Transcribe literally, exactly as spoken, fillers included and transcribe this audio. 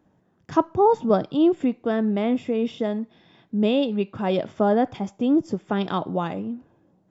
couples with infrequent menstruation may require further testing to find out why